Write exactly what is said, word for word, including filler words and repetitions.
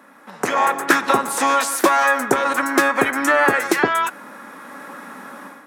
Как ты танцуешь своим бедрами при мне, yeah.